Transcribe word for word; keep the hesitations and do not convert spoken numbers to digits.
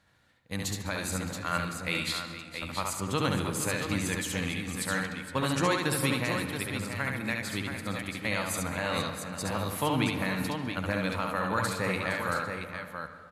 In two thousand eight, and Pascal Dillon, who has said he's extremely concerned, will enjoy this weekend because apparently next week is going to be chaos and hell. So have a full weekend, and then we'll have our worst day ever.